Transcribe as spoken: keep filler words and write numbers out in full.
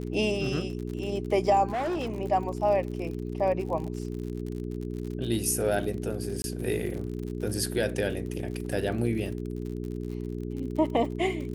y, uh-huh. y te llamo y miramos a ver qué, qué averiguamos. Listo, dale, entonces, eh, entonces cuídate, Valentina, que te vaya muy bien.